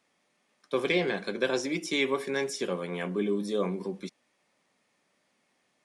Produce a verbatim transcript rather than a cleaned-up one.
В то время, когда развитие и его финансирование были уделом Группы